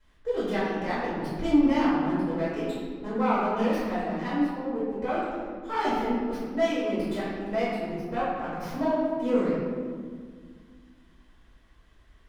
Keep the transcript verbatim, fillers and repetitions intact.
Little Jacky Jacky was pinned down under the wreckage, and while the nurse had her hands full with the goat, Hyacinth was nailing into Jacky's legs with his belt like a small fury.